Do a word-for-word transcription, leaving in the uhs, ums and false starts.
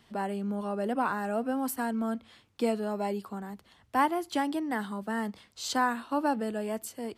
برای مقابله با اعراب مسلمان گردآوری کند. بعد از جنگ نهاوند، شهرها و ولایت